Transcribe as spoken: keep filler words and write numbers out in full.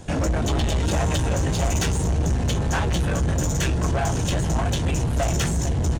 When I'm on the track, I feel the changes. I can feel the new people around me just wanna be famous.